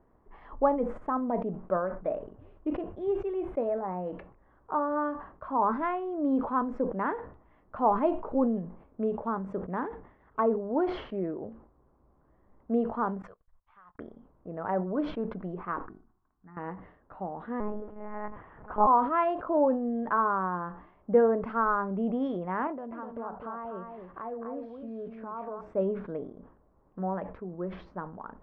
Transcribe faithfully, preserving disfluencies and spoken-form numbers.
When it's somebody's birthday, you can easily say like เอ่อขอให้มีความสุขนะขอให้คุณมีความสุขนะ I wish you มีความสุข happy you know I wish you to be happy นะคะขอให้ขอให้คุณอ่าเดินทางดีๆนะเดินทางปลอดภัย I wish you travel safely more like to wish someone